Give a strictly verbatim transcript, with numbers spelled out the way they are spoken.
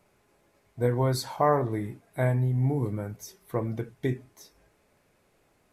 There was hardly any movement from the pit.